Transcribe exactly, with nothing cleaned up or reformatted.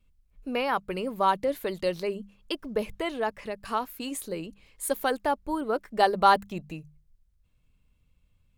ਮੈਂ ਆਪਣੇ water filter ਲਈ ਇੱਕ ਬਿਹਤਰ ਰੱਖ ਰਖਾਅ ਫੀਸ ਲਈ ਸਫ਼ਲਤਾਪੂਰਵਕ ਗੱਲਬਾਤ ਕੀਤੀ